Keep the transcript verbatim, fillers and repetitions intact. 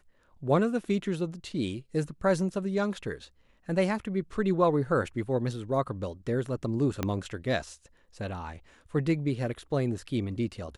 One of the features of the tea is the presence of the youngsters, and they have to be pretty well rehearsed before Missus Rockerbilt dares let them loose amongst her guests, said I, for Digby had explained the scheme in detail